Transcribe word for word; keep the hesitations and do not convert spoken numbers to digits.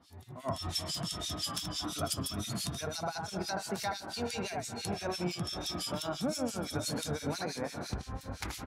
Oh, langsung biar tambah asam kita sikat ini guys, ini kita lebih uh, kita segar-segar gimana gitu ya.